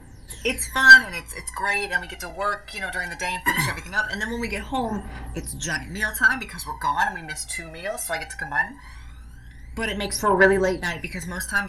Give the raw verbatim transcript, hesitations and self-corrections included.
it's fun and it's it's great, and we get to work, you know, during the day and finish everything up. And then when we get home, it's giant meal time because we're gone and we miss two meals, so I get to combine them. But it makes for a really late night because most times